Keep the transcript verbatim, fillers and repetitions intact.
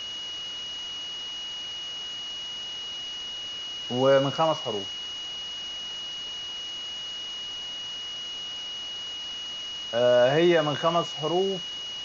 ومن خمس حروف. آه هي من خمس حروف